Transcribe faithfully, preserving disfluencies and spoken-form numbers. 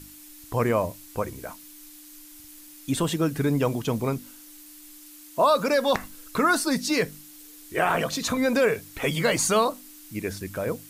버려버립니다. 이 소식을 들은 영국 정부는 아 그래 뭐 그럴 수 있지. 야 역시 청년들 패기가 있어 이랬을까요?